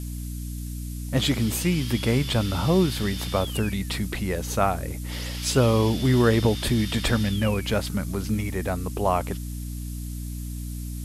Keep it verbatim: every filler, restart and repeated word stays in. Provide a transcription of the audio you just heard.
As you can see, the gauge on the hose reads about thirty-two P S I, so we were able to determine no adjustment was needed on the block.